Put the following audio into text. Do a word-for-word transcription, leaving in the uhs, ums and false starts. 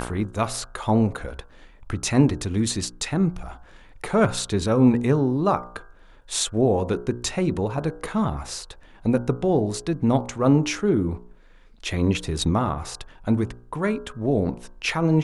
Geoffrey, thus conquered, pretended to lose his temper, cursed his own ill luck, swore that the table had a cast, and that the balls did not run true, changed his mast, and with great warmth challenged